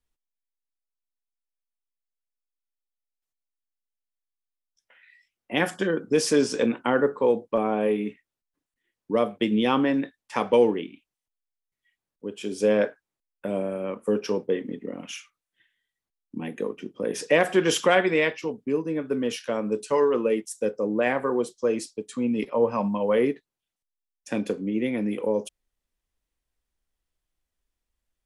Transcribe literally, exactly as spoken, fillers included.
After, this is an article by Rav Binyamin Tabori, which is at uh, Virtual Beit Midrash, my go-to place. After describing the actual building of the Mishkan, the Torah relates that the laver was placed between the Ohel Moed, tent of meeting, and the altar.